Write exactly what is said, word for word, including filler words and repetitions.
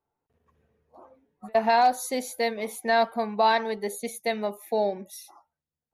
The house system is now combined with the system of forms.